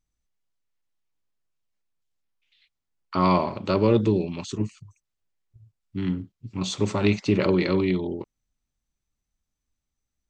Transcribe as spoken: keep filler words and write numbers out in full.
اه ده برضو مصروف. مم. مصروف عليه كتير قوي قوي و...